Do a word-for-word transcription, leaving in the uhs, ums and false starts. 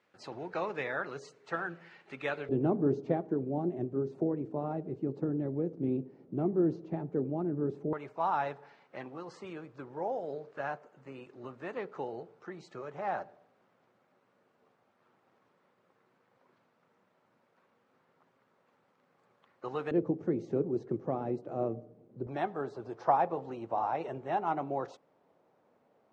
So we'll go there. Let's turn together to Numbers chapter one and verse forty-five. If you'll turn there with me, Numbers chapter one and verse forty-five, and we'll see the role that the Levitical priesthood had. The Levitical priesthood was comprised of the members of the tribe of Levi, and then on a more